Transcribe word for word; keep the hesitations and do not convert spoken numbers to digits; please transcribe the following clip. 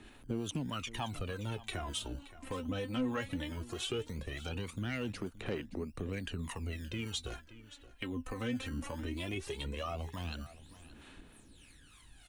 There was not much comfort in that counsel, for it made no reckoning with the certainty that if marriage with Kate would prevent him from being Deemster, it would prevent him from being anything in the Isle of Man.